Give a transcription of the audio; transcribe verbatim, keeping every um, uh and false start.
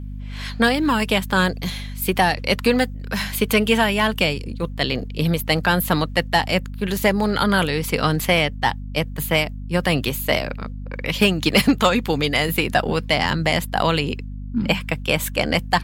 No en mä oikeastaan sitä, että kyllä mä sitten sen kisan jälkeen juttelin ihmisten kanssa, mutta että, että kyllä se mun analyysi on se, että, että se jotenkin se henkinen toipuminen siitä U T M B:stä oli mm. ehkä kesken, että